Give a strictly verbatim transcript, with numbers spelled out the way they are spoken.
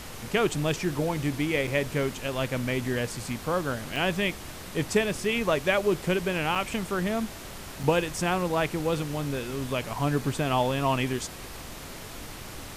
coach unless you're going to be a head coach at like a major S E C program. And I think if Tennessee, like that would could have been an option for him, but it sounded like it wasn't one that was like one hundred percent all in on either